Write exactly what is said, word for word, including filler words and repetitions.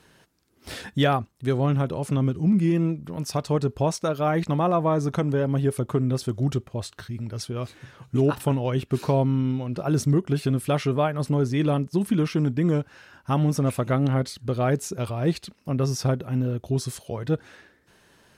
Ja, wir wollen halt offen damit umgehen. Uns hat heute Post erreicht. Normalerweise können wir ja immer hier verkünden, dass wir gute Post kriegen, dass wir Lob von euch bekommen und alles Mögliche. Eine Flasche Wein aus Neuseeland. So viele schöne Dinge haben uns in der Vergangenheit bereits erreicht. Und das ist halt eine große Freude.